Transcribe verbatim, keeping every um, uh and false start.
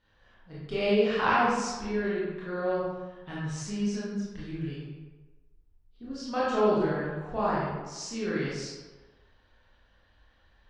a gay, high-spirited girl and the season's beauty. He was much older and quiet, serious.